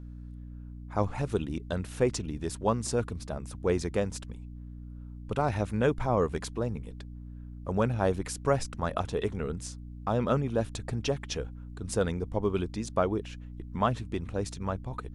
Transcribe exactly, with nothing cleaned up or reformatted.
How heavily and fatally this one circumstance weighs against me, but I have no power of explaining it, and when I have expressed my utter ignorance, I am only left to conjecture concerning the probabilities by which it might have been placed in my pocket.